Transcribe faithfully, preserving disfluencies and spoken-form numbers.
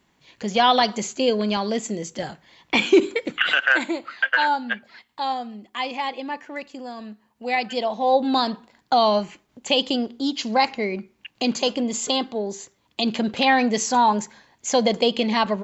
Because y'all like to steal when y'all listen to stuff. um, um, I had in my curriculum where I did a whole month of taking each record and taking the samples and comparing the songs so that they can have a